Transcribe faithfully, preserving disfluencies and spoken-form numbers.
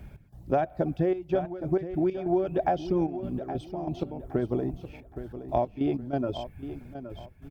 that contagion with which we would assume the responsible privilege of being ministers